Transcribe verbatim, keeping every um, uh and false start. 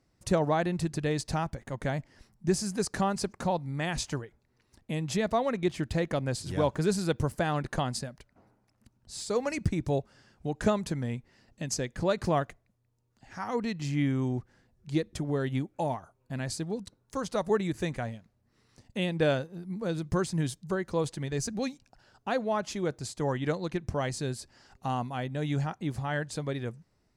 dovetail right into today's topic, okay? This is this concept called mastery. And Jeff, I want to get your take on this as yeah. well, because this is a profound concept. So many people will come to me and say, Clay Clark, how did you get to where you are? And I said, well, first off, where do you think I am? And uh, as a person who's very close to me, they said, well, I watch you at the store. You don't look at prices. Um, I know you ha- you've hired somebody to